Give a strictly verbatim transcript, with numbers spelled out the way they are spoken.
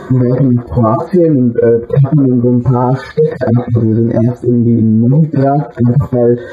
in Kroatien und äh, hatten so ein paar Städte einfach, wir sind erst in die Novigrad, einfach weil